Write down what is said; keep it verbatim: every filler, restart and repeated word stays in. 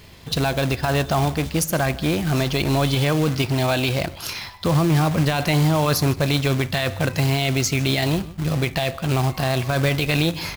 चलाकर दिखा देता हूँ कि किस तरह की हमें जो इमोजी है वो दिखने वाली है। तो हम यहाँ पर जाते हैं और सिंपली जो भी टाइप करते हैं ए बी सी डी, यानी जो भी टाइप करना होता है अल्फ़ाबेटिकली,